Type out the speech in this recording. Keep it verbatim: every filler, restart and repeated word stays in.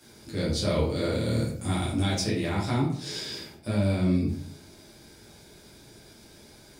Ik zou uh, naar het C D A gaan. Um,